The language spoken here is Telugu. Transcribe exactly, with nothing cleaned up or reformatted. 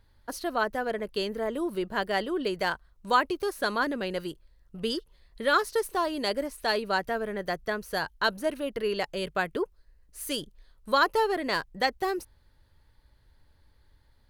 రాష్ట్ర వాతావరణ కేంద్రాలు విభాగాలు లేదా వాటితో సమానమైనవి, బి రాష్ట్ర స్థాయి నగర స్థాయి వాతావరణ దత్తాంశ అబ్జర్వేటరీల ఏర్పాటు, సి వాతావరణ దత్తాంశ